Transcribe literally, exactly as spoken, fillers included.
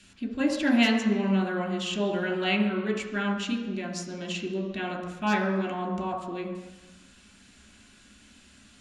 He placed her hands in one another on his shoulder and, laying her rich brown cheek against them as she looked down at the fire, went on thoughtfully.